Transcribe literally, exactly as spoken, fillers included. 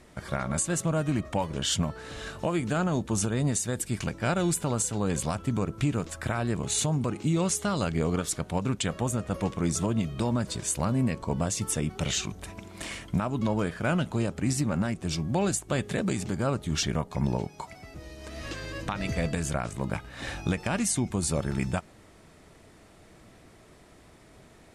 hrana. Sve smo radili pogrešno. Ovih dana upozorenje svetskih lekara ustala selo je Zlatibor, Pirot, Kraljevo, Sombor i ostala geografska područja poznata po proizvodnji domaće slanine, kobasica i pršute. Navodno ovo je hrana koja priziva najtežu bolest, pa je treba izbjegavati u širokom luku. Panika je bez razloga. Lekari su upozorili da